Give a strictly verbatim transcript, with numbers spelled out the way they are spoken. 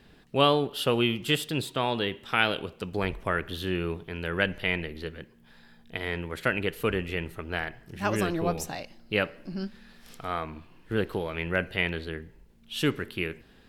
Well, so we just installed a pilot with the Blank Park Zoo in the Red Panda exhibit, and we're starting to get footage in from that. That was really on your cool. website. Yep. Mm-hmm. Um, really cool. I mean, red pandas are super cute.